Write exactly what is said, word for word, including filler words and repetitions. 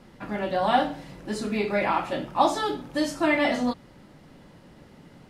grenadilla, this would be a great option. Also, this clarinet is a little